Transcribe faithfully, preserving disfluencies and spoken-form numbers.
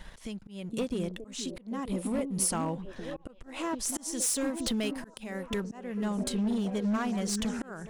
think me an idiot, or she could not have written so, but perhaps this has served to make her character better known to me than mine is to her.